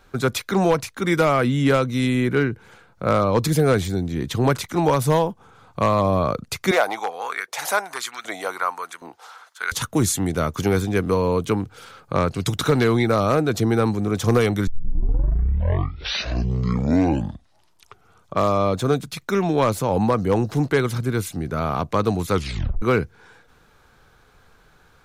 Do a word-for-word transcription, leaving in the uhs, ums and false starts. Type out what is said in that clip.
자, 티끌 모아 티끌이다 이 이야기를 어, 어떻게 생각하시는지, 정말 티끌 모아서 어, 티끌이 아니고 예, 태산이 되신 분들의 이야기를 한번 좀 저희가 찾고 있습니다. 그 중에서 이제 뭐 좀 어, 좀 독특한 내용이나 재미난 분들은 전화 연결. 아, 저는 티끌 모아서 엄마 명품백을 사드렸습니다. 아빠도 못 살 백을